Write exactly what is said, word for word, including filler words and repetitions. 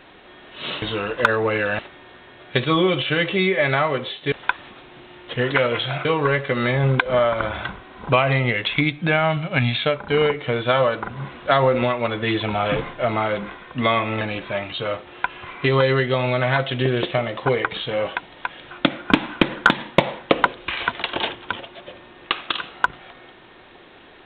or airway or anything. It's a little tricky, and I would still, here it goes, still recommend uh, biting your teeth down when you suck through it, because I would, I wouldn't want one of these in my, in my lung or anything. So anyway, we're going, I'm going to have to do this kind of quick, so.